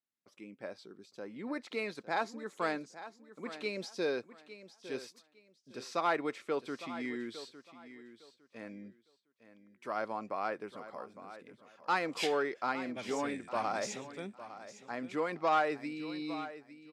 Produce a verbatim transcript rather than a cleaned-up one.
Game Pass service tell you which games to pass on your friends, and which games to just decide which filter to use and drive on by. There's no cars in this game. I am Corey. I am joined by I am joined by the